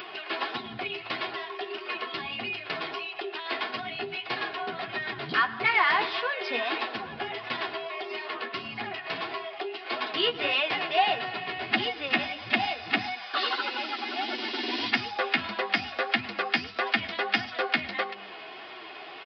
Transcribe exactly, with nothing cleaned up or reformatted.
আপনারা শুনছেন ডিজের দেশ ডিজের